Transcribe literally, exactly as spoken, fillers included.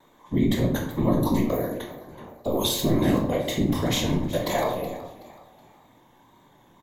retook Markleeburg, but was thrown out by two Prussian battalions.